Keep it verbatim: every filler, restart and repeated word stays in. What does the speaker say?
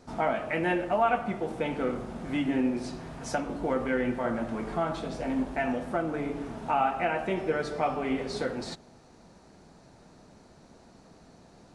All right, and then a lot of people think of vegans, some who are very environmentally conscious and animal friendly, uh, and I think there is probably a certain